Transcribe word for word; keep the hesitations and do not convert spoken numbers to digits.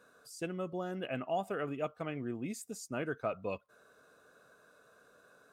Cinema Blend and author of the upcoming Release the Snyder Cut book.